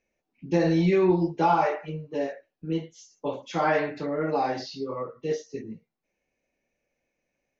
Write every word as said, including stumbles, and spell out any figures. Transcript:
then you'll die in the midst of trying to realize your destiny.